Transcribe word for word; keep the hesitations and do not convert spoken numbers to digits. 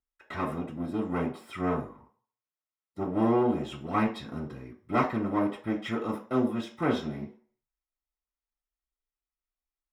covered with a red throw. The wall is white and a black and white picture of Elvis Presley